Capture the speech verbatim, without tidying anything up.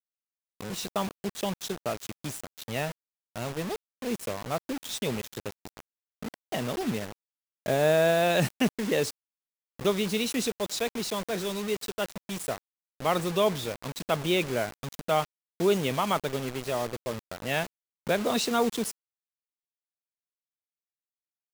Oni się tam uczą czytać i pisać, nie? A ja mówię, no, no i co? No ty już nie umiesz czytać. Nie, no umiem. Eee, wiesz, dowiedzieliśmy się po trzech miesiącach, że on umie czytać i pisać. Bardzo dobrze. On czyta biegle, on czyta płynnie. Mama tego nie wiedziała do końca, nie? Bo jakby on się nauczył